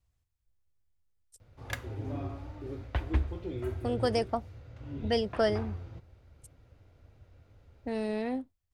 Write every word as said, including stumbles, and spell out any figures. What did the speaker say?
उनको देखो। बिल्कुल। हम्म।